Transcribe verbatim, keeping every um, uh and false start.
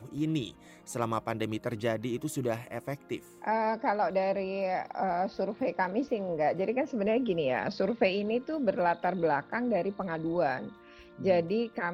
ini selama pandemi terjadi itu sudah efektif? Uh, kalau dari uh, survei kami sih enggak. Jadi kan sebenarnya gini ya, survei ini tuh berlatar belakang dari pengaduan. Hmm. Jadi kami